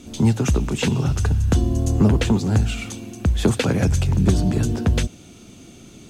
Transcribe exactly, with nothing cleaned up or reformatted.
Не то чтобы очень гладко, но, в общем, знаешь, все в порядке, без бед.